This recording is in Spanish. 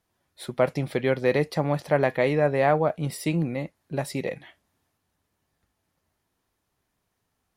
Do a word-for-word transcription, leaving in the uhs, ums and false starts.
Su parte inferior derecha muestra la caída de agua insigne La Sirena.